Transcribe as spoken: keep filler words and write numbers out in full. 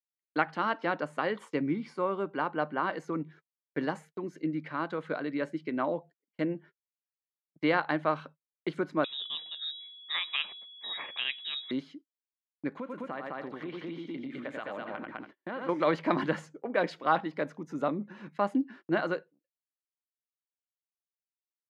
Laktat, ja, das Salz der Milchsäure, bla bla bla, ist so 'n Belastungsindikator für alle, die das nicht genau kennen, der einfach ich würde es mal ich 'ne kurze Zeit so richtig in die Fresse hauen kann. Ja, so, glaube ich, kann man das umgangssprachlich ganz gut zusammenfassen, ne? Also